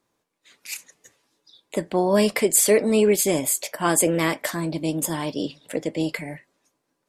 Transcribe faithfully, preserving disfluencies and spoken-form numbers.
The boy could certainly resist causing that kind of anxiety for the baker.